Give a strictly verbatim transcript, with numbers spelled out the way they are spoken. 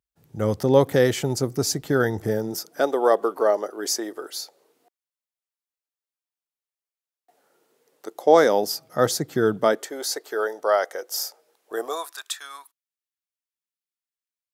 Note the locations of the securing pins and the rubber grommet receivers. The coils are secured by two securing brackets. Remove the two